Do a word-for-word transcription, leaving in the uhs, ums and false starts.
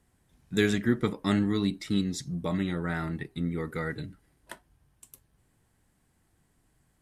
There's a group of unruly teens bumming around in your garden.